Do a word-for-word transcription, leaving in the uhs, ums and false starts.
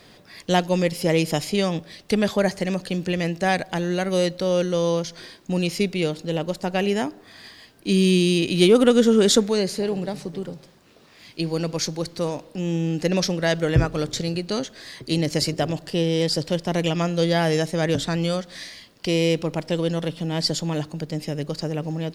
La comercialización, qué mejoras tenemos que implementar a lo largo de todos los municipios de la Costa Cálida, y, y yo creo que eso, eso puede ser un gran futuro. Y bueno, por supuesto, mmm, tenemos un grave problema con los chiringuitos y necesitamos que el sector está reclamando ya desde hace varios años que por parte del Gobierno regional se asuman las competencias de costas de la Comunidad